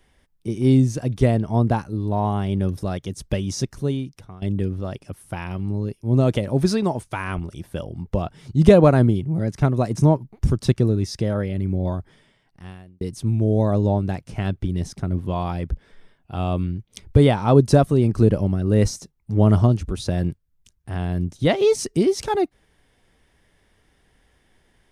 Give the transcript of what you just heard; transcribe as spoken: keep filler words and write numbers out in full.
it is, again, on that line of, like, it's basically kind of like a family. Well, no, okay, obviously not a family film, but you get what I mean, where it's kind of like, it's not particularly scary anymore, and it's more along that campiness kind of vibe. Um, but yeah, I would definitely include it on my list, one hundred percent. And yeah, it's, it's kind of